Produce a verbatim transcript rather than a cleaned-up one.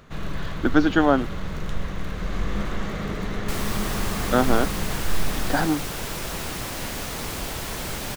Depois eu te mando. Aham. Uhum. Cara...